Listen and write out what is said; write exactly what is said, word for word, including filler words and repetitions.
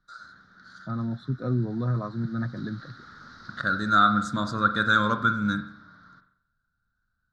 انا مبسوط قوي والله العظيم ان انا كلمتك. خلينا اعمل اسمع صوتك كده تاني ورب ان